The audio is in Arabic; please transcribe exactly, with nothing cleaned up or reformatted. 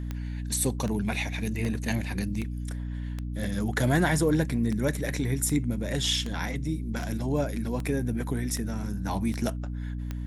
السكر والملح الحاجات دي هي اللي بتعمل الحاجات دي. آه وكمان عايز اقول لك ان دلوقتي الاكل الهيلثي ما بقاش عادي بقى، اللي هو اللي هو كده ده بياكل هيلثي، ده ده عبيط، لا.